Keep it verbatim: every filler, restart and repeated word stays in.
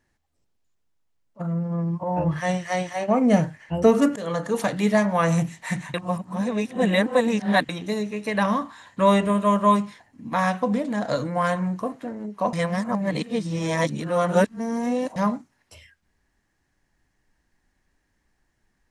Ờ, ồ, Ừ. hay hay hay quá nhỉ. Ừ. Tôi cứ tưởng là cứ phải đi ra ngoài gói bánh mì nướng mới là những cái cái cái đó. Rồi rồi rồi rồi. Bà có biết là ở ngoài có có hẹn ngán không, hay cái gì gì đồ ăn lớn không?